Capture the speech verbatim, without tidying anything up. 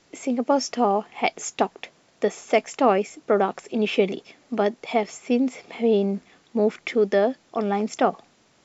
Singapore store had stocked the sex toys products initially but have since been moved to the online store.